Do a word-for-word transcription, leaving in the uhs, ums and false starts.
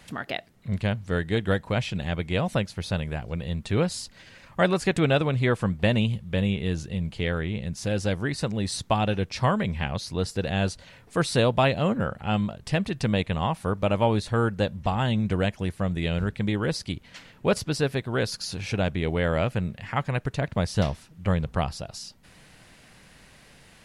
market. Okay, very good. Great question, Abigail. Thanks for sending that one in to us. All right, let's get to another one here from Benny. Benny is in Cary and says, I've recently spotted a charming house listed as for sale by owner. I'm tempted to make an offer, but I've always heard that buying directly from the owner can be risky. What specific risks should I be aware of, and how can I protect myself during the process?